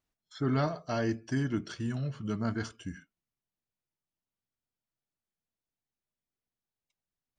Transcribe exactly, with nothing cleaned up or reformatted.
Cela a été le triomphe de ma vertu.